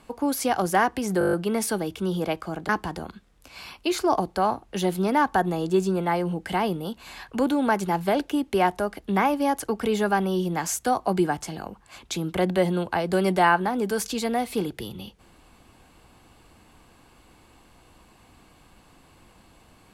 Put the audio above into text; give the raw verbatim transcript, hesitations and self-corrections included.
pokúsia o zápis do Guinnessovej knihy rekord nápadom. Išlo o to, že v nenápadnej dedine na juhu krajiny budú mať na Veľký piatok najviac ukrižovaných na sto obyvateľov, čím predbehnú aj donedávna nedostižené Filipíny.